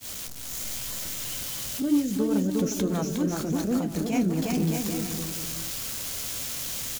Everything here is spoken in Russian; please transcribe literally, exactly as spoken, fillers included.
Ну не здорово, то, что у нас будет контроль, я